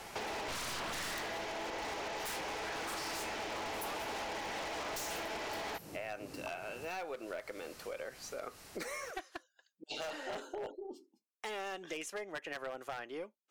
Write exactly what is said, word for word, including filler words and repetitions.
And uh, I wouldn't recommend Twitter, so. And Dayspring, where can everyone find you?